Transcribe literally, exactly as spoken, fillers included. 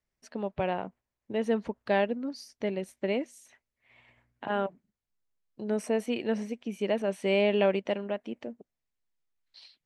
Es como para desenfocarnos del estrés. Ah, no sé si, no sé si quisieras hacerla ahorita en un ratito.